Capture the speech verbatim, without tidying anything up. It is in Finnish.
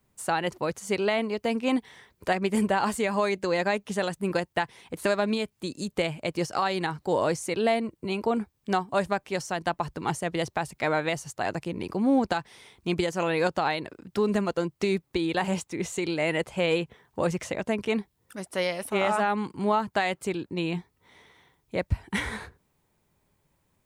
saan, että voit sä silleen jotenkin, tai miten tämä asia hoituu ja kaikki sellaista, niin kuin, että, että sitä voi vaan miettiä itse, että jos aina kun olisi silleen, niin kuin, no olisi vaikka jossain tapahtumassa ja pitäisi päästä käymään vessasta tai jotakin niin kuin muuta, niin pitäisi olla jotain tuntematon tyyppiä lähestyä silleen, että hei, voisitko se jotenkin voisitko jeesaa? jeesaa mua, tai että sille, niin, jep.